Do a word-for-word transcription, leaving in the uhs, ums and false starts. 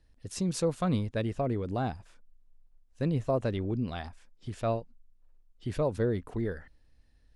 It seemed so funny that he thought he would laugh. Then he thought that he wouldn't laugh. He felt, he felt very queer.